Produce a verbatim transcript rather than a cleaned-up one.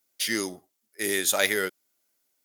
you is I hear